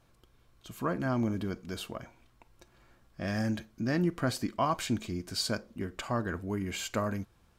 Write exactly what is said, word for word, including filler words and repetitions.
So for right now, I'm going to do it this way. And then you press the Option key to set your target of where you're starting.